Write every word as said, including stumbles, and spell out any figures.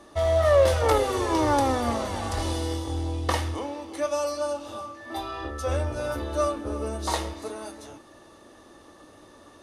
Un cavallo tende il collo verso il prato.